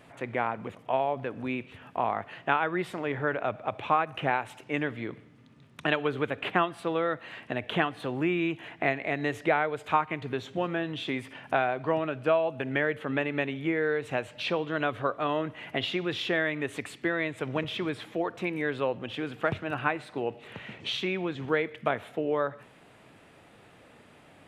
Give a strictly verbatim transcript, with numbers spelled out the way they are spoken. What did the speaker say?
to God with all that we are. Now, I recently heard a, a podcast interview, and it was with a counselor and a counselee, and, and this guy was talking to this woman. She's a grown adult, been married for many, many years, has children of her own, and she was sharing this experience of when she was fourteen years old, when she was a freshman in high school, she was raped by four